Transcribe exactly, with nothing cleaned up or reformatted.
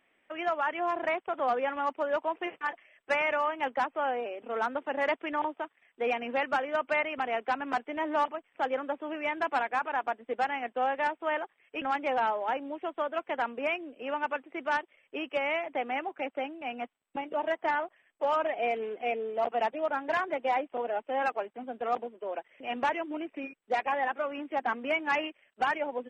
Ha habido varios arrestos, todavía no hemos podido confirmar, pero en el caso de Rolando Ferrer Espinosa, de Yanisbel Valido Pérez y María del Carmen Martínez López, salieron de sus viviendas para acá para participar en el Todo de Cazuela y no han llegado. Hay muchos otros que también iban a participar y que tememos que estén en este momento arrestados por el, el operativo tan grande que hay sobre la sede de la Coalición Central Opositora. En varios municipios de acá de la provincia también hay varios opositores